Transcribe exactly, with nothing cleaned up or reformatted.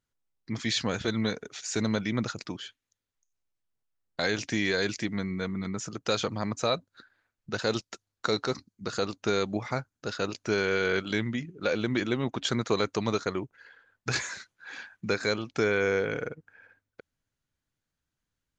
مفيش م- فيلم في السينما ليه ما دخلتوش. عيلتي عيلتي من من الناس اللي بتعشق محمد سعد. دخلت كركر، دخلت بوحة، دخلت الليمبي. لا، الليمبي الليمبي ما كنتش انا اتولدت، هم دخلوه. دخلت